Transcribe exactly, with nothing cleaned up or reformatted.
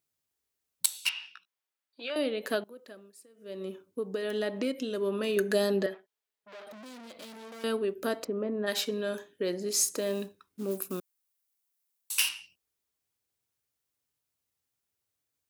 Yoweri Kaguta Museveni obedo ladit lobo me Uganda. Dok bende en loyo wi parti me National Resistance Movement.